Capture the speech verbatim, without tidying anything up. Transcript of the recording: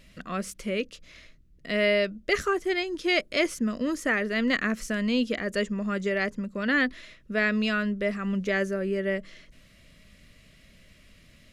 آزتک، به خاطر اینکه اسم اون سرزمین افسانه‌ای که ازش مهاجرت میکنن و میان به همون جزایر